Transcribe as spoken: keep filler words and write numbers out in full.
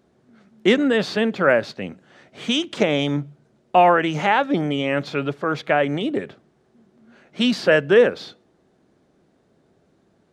Isn't this interesting? He came already having the answer the first guy needed. He said this,